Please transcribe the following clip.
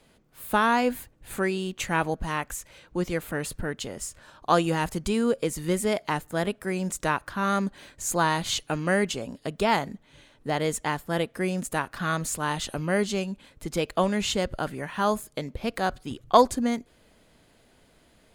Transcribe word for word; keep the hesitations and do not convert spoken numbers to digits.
five free travel packs with your first purchase. All you have to do is visit athleticgreens.com slash emerging. Again, that is athleticgreens.com slash emerging to take ownership of your health and pick up the ultimate